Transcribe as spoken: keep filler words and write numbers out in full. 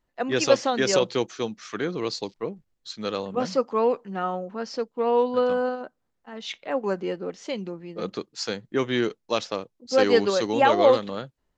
A motivação dele. E esse é o teu filme preferido, o Russell Crowe? O Cinderella Man? Russell Crowe, não. Russell Crowe, então. uh, acho que é o Gladiador, sem dúvida. Uh, tu, sim, eu vi, lá está, saiu o segundo agora, outro. Não é?